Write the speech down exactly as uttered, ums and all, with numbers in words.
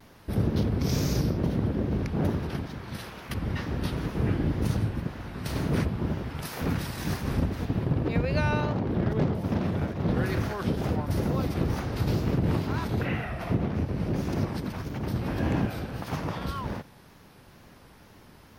Here we go. Here we go. Ready for a storm.